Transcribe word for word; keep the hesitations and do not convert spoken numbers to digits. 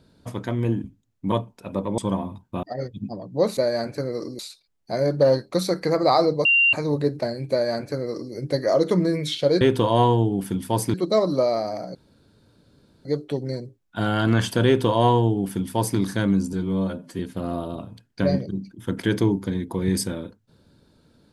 فاكمل بط ببقى بسرعه ف... أيوة فاهمك. بص يعني انت، يعني بقى قصة كتاب العقل الباطن حلو جدا. يعني انت يعني انت انت قريته منين؟ اشتريته اشتريته اه وفي الفصل. ده ولا جبته منين؟ آه، انا اشتريته اه وفي الفصل الخامس دلوقتي، فكان جامد. فكرته كانت كويسه.